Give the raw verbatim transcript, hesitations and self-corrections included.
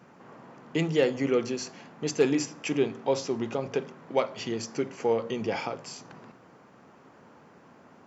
in their eulogies, Mister Lee's children also recounted what he has stood for in their hearts.